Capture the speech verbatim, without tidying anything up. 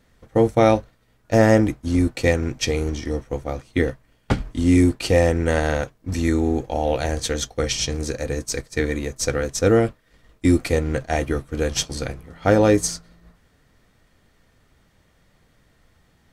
profile, and you can change your profile here. You can uh, view all answers, questions, edits, activity, et cetera, et cetera. You can add your credentials and your highlights.